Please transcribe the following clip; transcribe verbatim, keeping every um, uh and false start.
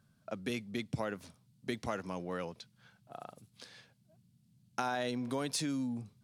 a big, big part of big part of my world. Uh, I'm going to